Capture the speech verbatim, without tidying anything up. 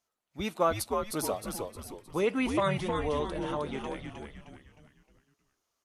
We've got, We've got results. results. Where do we Where find you in the world and how are you doing?